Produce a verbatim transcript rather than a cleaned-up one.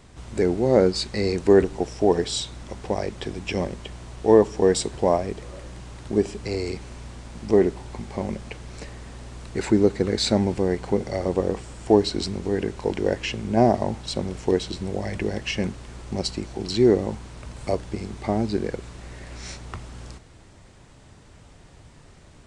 there was a vertical force applied to the joint, or a force applied with a vertical component. If we look at our, some of our, of our forces in the vertical direction now, some of the forces in the y direction must equal zero, up being positive.